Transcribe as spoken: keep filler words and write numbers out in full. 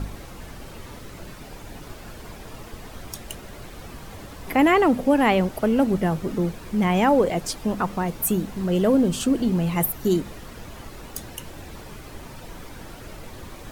Ƙananan korayen ƙwallo guda huɗu na yawo a cikin akwati mai launin shuɗi mai haske.